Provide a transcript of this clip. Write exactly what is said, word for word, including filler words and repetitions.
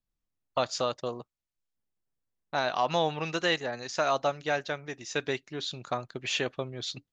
Kaç saat oldu? He, ama umrunda değil yani. Sen adam geleceğim dediyse bekliyorsun kanka, bir şey yapamıyorsun.